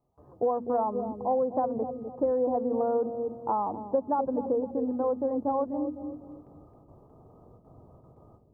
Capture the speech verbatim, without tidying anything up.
or from always having to carry a heavy load. Um, that's not been the case in military intelligence.